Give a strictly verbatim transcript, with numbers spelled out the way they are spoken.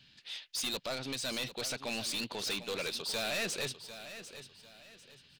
Si lo pagas mes a mes cuesta como cinco o seis dólares, o sea, es, es,